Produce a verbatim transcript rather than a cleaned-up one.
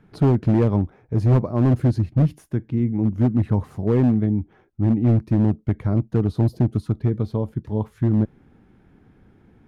Zur Erklärung, also ich habe an und für sich nichts dagegen und würde mich auch freuen, wenn, wenn irgendjemand Bekannter oder sonst irgendwas sagt, hey, pass auf, ich brauche für